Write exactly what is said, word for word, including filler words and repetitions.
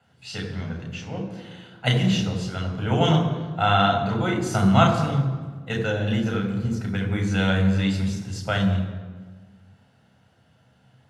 все понимают от чего. Один считал себя Наполеоном, а другой Сан-Мартином. Это лидер аргентинской борьбы за независимость от Испании.